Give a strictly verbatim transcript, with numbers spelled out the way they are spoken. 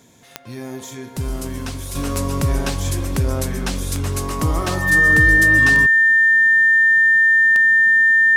Я читаю все, я читаю все по твоим